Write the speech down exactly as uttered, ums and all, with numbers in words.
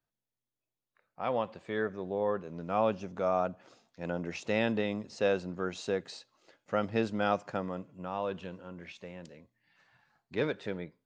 I want the fear of the Lord and the knowledge of God and understanding. It says in verse six, from his mouth come knowledge and understanding. Give it to me,